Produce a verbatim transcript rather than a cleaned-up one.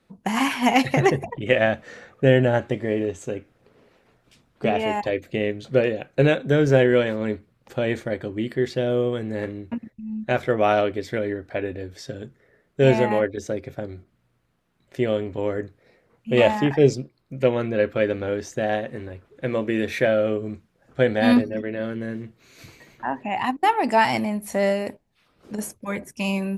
bad. Yeah, they're not the greatest like graphic Yeah. type games, but yeah, and that, those I really only play for like a week or so, and then Mhm. after a while it gets really repetitive. So those are Yeah. more just like if I'm feeling bored. But yeah, Yeah. FIFA's the one that I play the most at, and like M L B The Show, play Madden Mhm. every now and then. Okay. I've never gotten into the sports games.